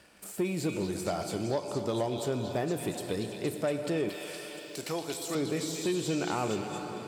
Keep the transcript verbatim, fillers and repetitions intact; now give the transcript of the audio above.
feasible is that, and what could the long-term benefits be if they do? To talk us through this, Susan Allen,